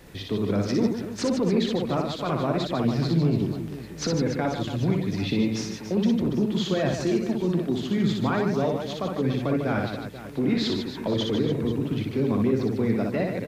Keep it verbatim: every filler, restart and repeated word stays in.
de todo o Brasil são também exportados para vários países do mundo. São mercados muito exigentes, onde um produto só é aceito quando possui os mais altos padrões de qualidade. Por isso, ao escolher um produto de cama, mesa ou banho da Deca,